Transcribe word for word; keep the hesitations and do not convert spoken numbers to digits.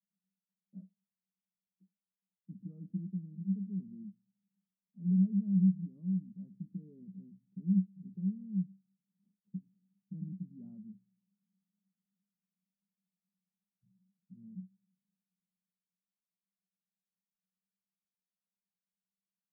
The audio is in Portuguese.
O pior é que eu também nunca provei. Ainda mais na região aqui que é, é quente, então não, não é muito viável. Não.